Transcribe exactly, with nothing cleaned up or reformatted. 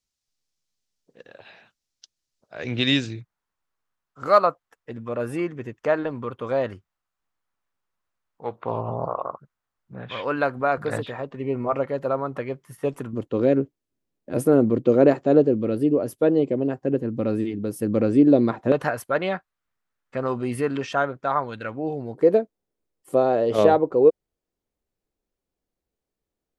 انجليزي. غلط، البرازيل بتتكلم برتغالي. اوبا. ماشي. واقول لك بقى قصه ماشي. الحته دي بالمره كده طالما انت جبت سيره البرتغال. اصلا البرتغال احتلت البرازيل، واسبانيا كمان احتلت البرازيل، بس البرازيل لما احتلتها اسبانيا كانوا بيذلوا الشعب بتاعهم ويضربوهم وكده، اه. فالشعب قوي